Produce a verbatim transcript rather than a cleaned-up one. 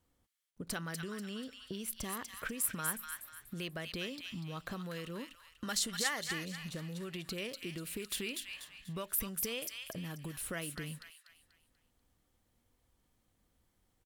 utamaduni, Easter, Christmas, Labor Day, Mwaka Mweru, Mashujaa Day, Jamhuri Day, Eid Fitri, Boxing Day na Good Friday.